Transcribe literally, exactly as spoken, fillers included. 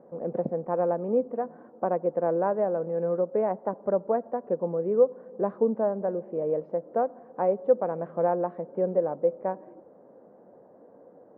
en presentar a la ministra para que traslade a la Unión Europea estas propuestas que, como digo, la Junta de Andalucía y el sector ha hecho para mejorar la gestión de la pesca.